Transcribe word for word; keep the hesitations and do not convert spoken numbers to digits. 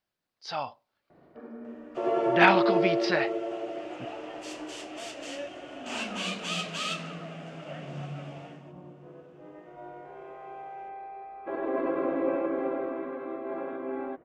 Co? Daleko více.